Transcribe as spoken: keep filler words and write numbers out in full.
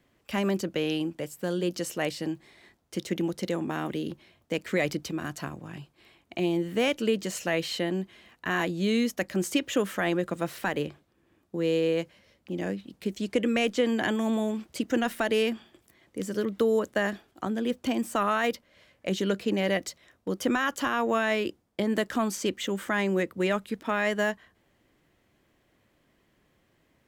came into being. That's the legislation Te Ture mo Te Reo Māori that created Te Mātāwai. And that legislation uh, used the conceptual framework of a whare, where, you know, if you could imagine a normal tipuna whare, there's a little door at the on the left-hand side as you're looking at it. Well, Te Mātāwai, in the conceptual framework, we occupy the